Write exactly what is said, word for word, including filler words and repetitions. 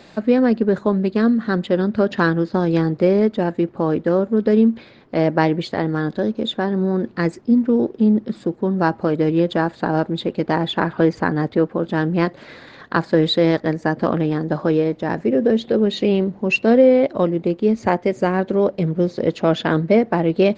جوی هم اگه بخوام بگم همچنان تا چند روز آینده جوی پایدار رو داریم برای بیشتر مناطق کشورمون. از این رو این سکون و پایداری جو سبب میشه که در شهرهای صنعتی و پرجمعیت افزایش غلظت آلاینده های جوی رو داشته باشیم. هشدار آلودگی سطح زرد رو امروز چهارشنبه برای